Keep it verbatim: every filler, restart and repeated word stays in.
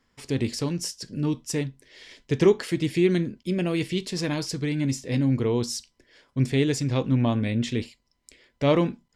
die ich sonst nutze. Der Druck für die Firmen, immer neue Features herauszubringen, ist enorm groß. Und Fehler sind halt nun mal menschlich. Darum